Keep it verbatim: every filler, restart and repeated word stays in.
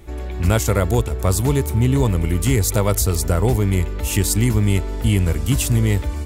Наша работа позволит миллионам людей оставаться здоровыми, счастливыми и энергичными